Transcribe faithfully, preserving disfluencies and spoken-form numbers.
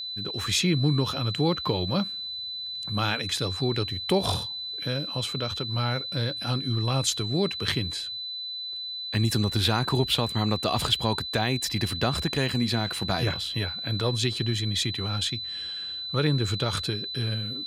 De officier moet nog aan het woord komen. Maar ik stel voor dat u toch eh, als verdachte maar eh, aan uw laatste woord begint. En niet omdat de zaak erop zat, maar omdat de afgesproken tijd die de verdachte kreeg in die zaak voorbij ja, was. Ja, en dan zit je dus in een situatie waarin de verdachte uh,